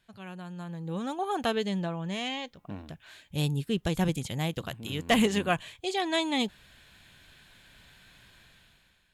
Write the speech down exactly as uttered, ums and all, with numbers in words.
だから旦那にどんなご飯食べてんだろうねとか言ったら、うん、えー、肉いっぱい食べてんじゃないとかって言ったりするから、うん、えじゃあ何々